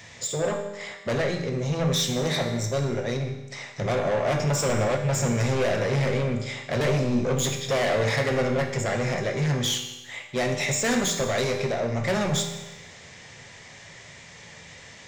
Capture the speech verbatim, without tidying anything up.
صورة بلاقي ان هي مش مريحه بالنسبه للعين. تمام. اوقات مثلا اوقات مثلا ان هي الاقيها ايه، الاقي الاوبجكت بتاعي او الحاجه اللي انا مركز عليها الاقيها مش يعني تحسها مش طبيعيه كده او مكانها مش